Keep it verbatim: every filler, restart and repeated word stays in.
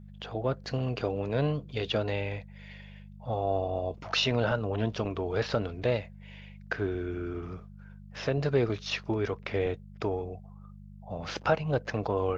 저 같은 경우는 예전에 어, 복싱을 한 오 년 정도 했었는데 그 샌드백을 치고 이렇게 또 어, 스파링 같은 걸